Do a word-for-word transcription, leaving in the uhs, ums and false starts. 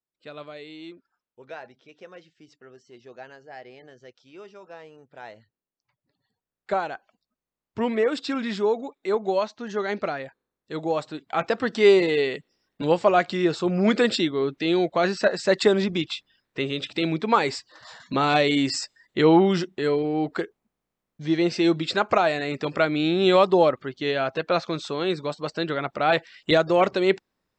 Que ela vai... Ô, Gabi, o que, que é mais difícil pra você? Jogar nas arenas aqui ou jogar em praia? Cara, pro meu estilo de jogo, eu gosto de jogar em praia. Eu gosto. Até porque... Não vou falar que eu sou muito antigo. Eu tenho quase sete anos de beat. Tem gente que tem muito mais. Mas eu... eu... vivenciei o beat na praia, né? Então, pra mim, eu adoro. Porque até pelas condições, gosto bastante de jogar na praia. E adoro também